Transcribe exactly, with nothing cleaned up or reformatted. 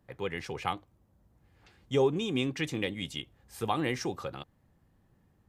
多人受伤。有匿名知情人预计，死亡人数可能